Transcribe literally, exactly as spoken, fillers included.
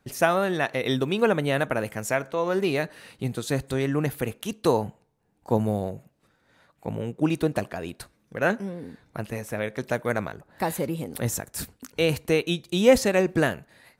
el sábado, en la, el domingo en la mañana para descansar todo el día. Y entonces estoy el lunes fresquito, como, como un culito entalcadito, ¿verdad? Mm. Antes de saber que el talco era malo. Cancerígeno. Exacto. Este, y, y ese era el plan.